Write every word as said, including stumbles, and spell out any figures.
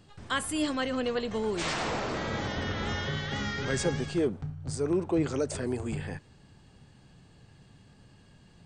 आज से हमारी होने वाली बहू हुई। भाई साहब देखिए, जरूर कोई गलत फहमी हुई है।